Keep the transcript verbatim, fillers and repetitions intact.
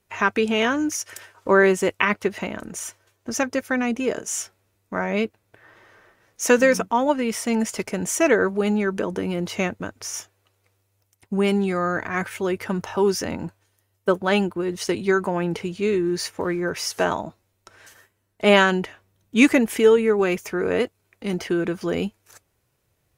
happy hands or is it active hands? Those have different ideas, right? So there's mm-hmm. all of these things to consider when you're building enchantments, when you're actually composing the language that you're going to use for your spell. And you can feel your way through it intuitively.